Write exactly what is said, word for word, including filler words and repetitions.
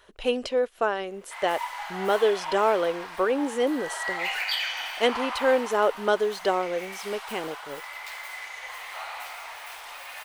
Painter finds that Mother's Darling brings in the stuff, and he turns out Mother's Darlings mechanically.